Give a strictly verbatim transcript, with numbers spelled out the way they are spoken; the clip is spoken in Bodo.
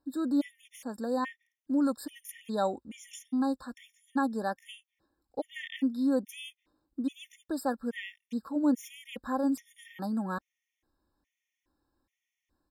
जुदि फिसाज्लाया मुलुगसोलोंसालियाव थांनाय थानो नागिराखै, अब्ला गियो दि प्रफेसारफोरा बिखौ मोनसे रेफारेन्स लानाय नङा।